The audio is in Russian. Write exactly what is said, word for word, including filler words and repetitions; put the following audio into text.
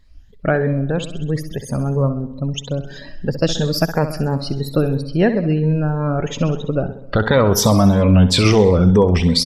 правильно, да, что быстрость самое главное, потому что достаточно высока цена в себестоимости ягоды именно ручного труда. Какая вот самая, наверное, тяжелая должность